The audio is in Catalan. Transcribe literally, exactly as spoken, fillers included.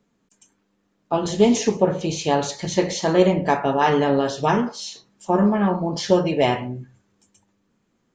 Els vents superficials que s'acceleren cap avall en les valls formen el monsó d'hivern.